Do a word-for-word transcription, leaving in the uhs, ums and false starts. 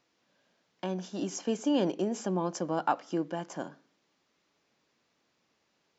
and he is facing an insurmountable uphill battle